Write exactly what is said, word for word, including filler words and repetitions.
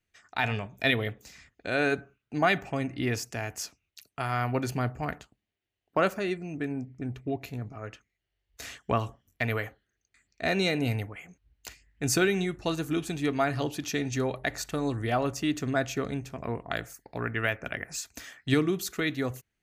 I don't know. Anyway, uh, my point is that, uh, what is my point? What have I even been, been talking about? Well, anyway, any, any, anyway. Inserting new positive loops into your mind helps you change your external reality to match your internal. Oh, I've already read that, I guess. Your loops create your